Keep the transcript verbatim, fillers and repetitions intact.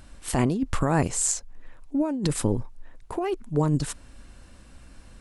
Fanny Price. Wonderful. Quite wonderful.